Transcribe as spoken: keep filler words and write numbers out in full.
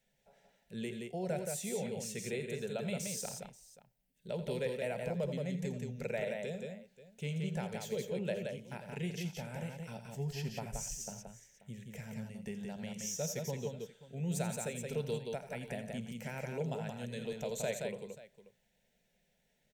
Le orazioni segrete della messa. L'autore era probabilmente un prete che invitava i suoi colleghi a recitare a voce bassa il canone della messa, secondo un'usanza introdotta ai tempi di Carlo Magno nell'ottavo secolo.